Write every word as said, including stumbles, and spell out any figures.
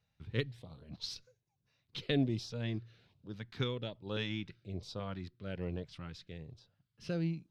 headphones can be seen with a curled up lead inside his bladder and X-ray scans. So he